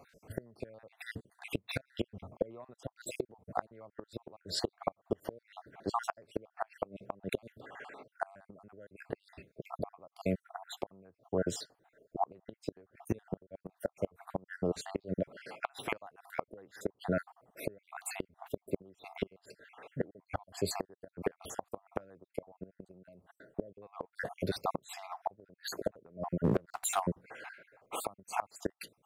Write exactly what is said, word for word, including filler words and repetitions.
having to, to check, are you on the top table, and you have a result like this before because I actually got pressure on the, on the game, um, and the way that that team responded was what they need to do. I think they're going to come to the season, but I just feel like they've got great structure now throughout my team. I think in recent years, it would help to see that they're a bit of stuff like that, they would go on runs, and then regular hopes, I just don't see how other than this at the moment. They've got some fantastic